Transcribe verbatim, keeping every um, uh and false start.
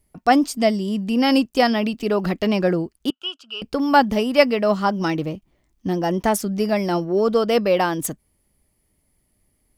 ಪ್ರಪಂಚ್ದಲ್ಲಿ ದಿನನಿತ್ಯ ನಡೀತಿರೋ ಘಟನೆಗಳು ಇತ್ತೀಚ್ಗೆ ತುಂಬಾ ಧೈರ್ಯಗೆಡೋ ಹಾಗ್ ಮಾಡಿವೆ. ನಂಗ್ ಅಂಥ ಸುದ್ದಿಗಳ್ನ ಓದೋದೇ ಬೇಡ ಅನ್ಸತ್ತೆ.